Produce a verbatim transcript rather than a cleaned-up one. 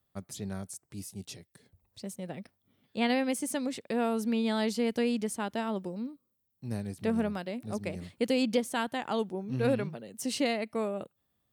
a třináct písniček. Přesně tak. Já nevím, jestli jsem už jo, zmínila, že je to její desáté album. Ne, nezmínila. Dohromady? Okay. Je to její desáté album mm-hmm. dohromady, což je jako